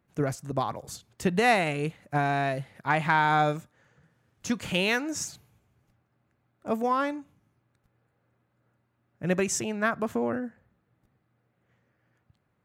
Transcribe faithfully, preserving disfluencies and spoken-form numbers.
the rest of the bottles. Today, uh, I have two cans of wine. Anybody seen that before?